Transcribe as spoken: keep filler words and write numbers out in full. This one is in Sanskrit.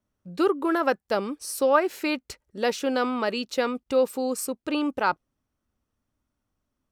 दुर्गुणवत्तं सोइफिट् लशुनम् मरीचम् टोफू सुप्रीम् प्राप्तम्।